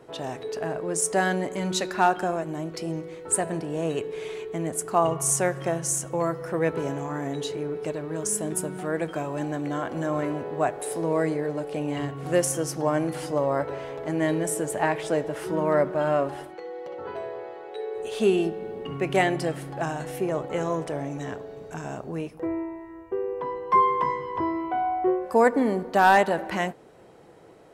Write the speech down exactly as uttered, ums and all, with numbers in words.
Project uh, was done in Chicago in nineteen seventy-eight, and it's called Circus or Caribbean Orange. You get a real sense of vertigo in them, not knowing what floor you're looking at. This is one floor, and then this is actually the floor above. He began to uh, feel ill during that uh, week. Gordon died of pancreatitis.